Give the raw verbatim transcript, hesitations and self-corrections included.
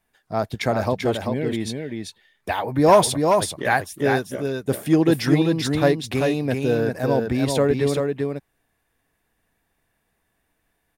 uh, to try uh, to help, to try those, to help communities, those communities. That would be that awesome. Would be awesome. Like, yeah, that's yeah, the, that's the, the, the Field of Dreams, Dreams type game that the M L B started doing. Started doing it.